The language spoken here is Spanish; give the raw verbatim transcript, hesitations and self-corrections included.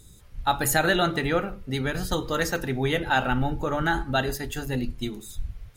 A pesar de lo anterior, diversos autores atribuyen a Ramón Corona varios hechos delictivos.